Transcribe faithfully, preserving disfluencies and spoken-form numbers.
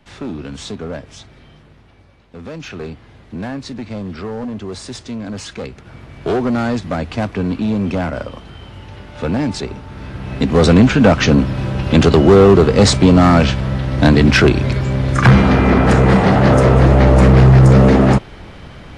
food and cigarettes. Eventually, Nancy became drawn into assisting an escape organized by Captain Ian Garrow. For Nancy, it was an introduction into the world of espionage and intrigue.